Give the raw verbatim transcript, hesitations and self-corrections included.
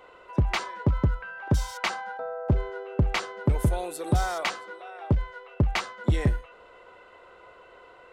No phones allowed. Yeah.